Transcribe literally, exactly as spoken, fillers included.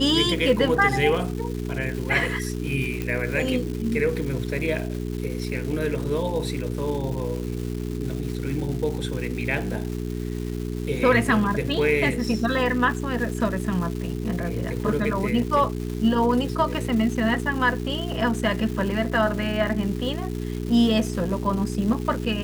¿Y que cómo te, te lleva para lugares? Y la verdad sí. que creo que me gustaría, eh, si alguno de los dos, o si los dos nos instruimos un poco sobre Miranda. Eh, sobre San Martín, después, necesito leer más sobre, sobre San Martín, en realidad. Porque lo te, único, te, lo único que se menciona de San Martín, o sea, que fue el libertador de Argentina, y eso lo conocimos porque